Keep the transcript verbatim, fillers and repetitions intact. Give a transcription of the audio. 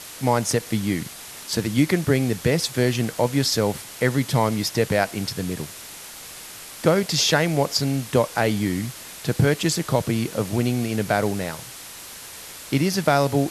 mindset for you so that you can bring the best version of yourself every time you step out into the middle. Go to shane watson dot a u to purchase a copy of Winning the Inner Battle now. It is available